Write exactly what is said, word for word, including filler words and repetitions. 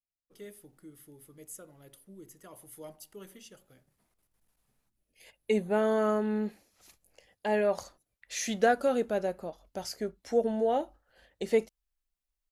ok, faut que, faut, faut mettre ça dans la troue, et cetera. Faut, faut un petit peu réfléchir quand même. Eh ben, alors, je suis d'accord et pas d'accord. Parce que pour moi, effectivement,